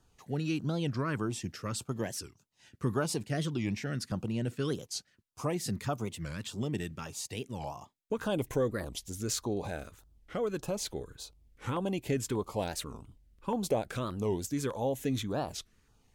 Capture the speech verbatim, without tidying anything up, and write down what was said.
twenty-eight million drivers who trust Progressive. Progressive Casualty Insurance Company and Affiliates. Price and coverage match limited by state law. What kind of programs does this school have? How are the test scores? How many kids do a classroom? Homes dot com knows these are all things you ask.